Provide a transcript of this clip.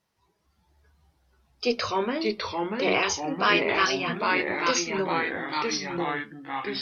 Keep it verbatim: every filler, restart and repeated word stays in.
Die Trommeln, die Trommeln der ersten beiden Varianten des Neuen.